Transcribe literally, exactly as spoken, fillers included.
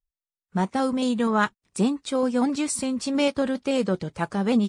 また梅色は全長よんじゅっセンチメートル程度と高紅